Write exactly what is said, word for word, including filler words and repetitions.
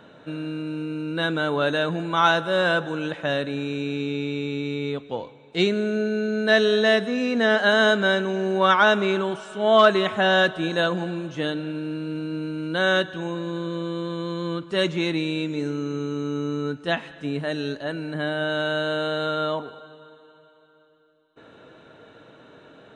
ولهم عذاب الحريق إن الذين آمنوا وعملوا الصالحات لهم جنات تجري من تحتها الأنهار